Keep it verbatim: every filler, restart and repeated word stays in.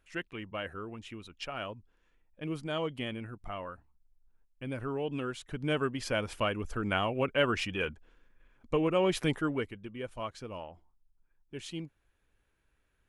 strictly by her when she was a child, and was now again in her power, and that her old nurse could never be satisfied with her now, whatever she did, but would always think her wicked to be a fox at all. There seemed